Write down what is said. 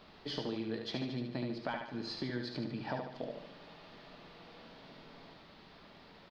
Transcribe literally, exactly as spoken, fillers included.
that changing things back to the spheres can be helpful.